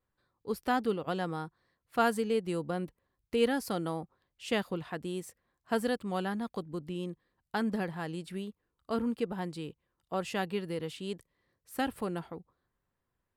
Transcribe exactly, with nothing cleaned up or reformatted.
استاد العلماء فاضل دیوبند تیرہ سو نو شیخ الحدیث حضرت مولانا قطب الدین اندھڑ ہالجوی اور ان کے بھانجے اور شاگرد رشید صرف و نحو